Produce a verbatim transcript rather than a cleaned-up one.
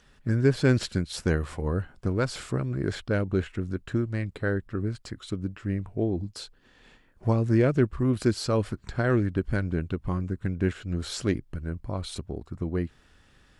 In this instance, therefore, the less firmly established of the two main characteristics of the dream holds, while the other proves itself entirely dependent upon the condition of sleep and impossible to the wake.